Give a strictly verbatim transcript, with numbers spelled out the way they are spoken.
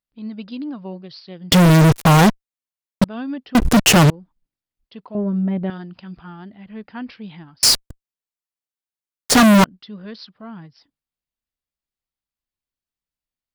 In the beginning of August seventeen eighty-five, Boma took the trouble to call on Madame Campan at her country house, somewhat to her surprise.